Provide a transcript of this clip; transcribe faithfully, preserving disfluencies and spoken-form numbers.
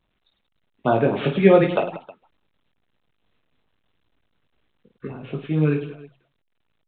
まあでも卒業はできた。まあ卒業はできた。